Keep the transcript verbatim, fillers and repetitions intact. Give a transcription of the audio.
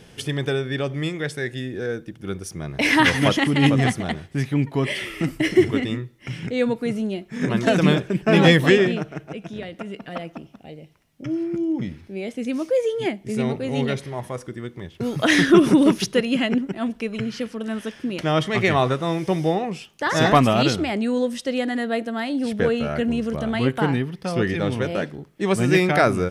O investimento era de ir ao domingo, esta é aqui uh, tipo durante a semana. Uma escurinha. semana. Diz aqui um coto. Um cotinho. E uma coisinha. Mano, também, ninguém vê. Aqui, aqui olha, olha aqui, olha. Ui. Vês? Tens aí uma coisinha. Tens aí uma coisinha. Um gasto de alface que eu estive a comer. O, o vegetariano é um bocadinho chafurdamos a comer. Não, mas como é que é, malta? Estão tão bons? Tá, é para andar. Fixe, man. E o lobo vegetariano anda bem também. E o boi carnívoro pá. também. O boi carnívoro está ótimo. Está um espetáculo. É. E vocês aí em casa?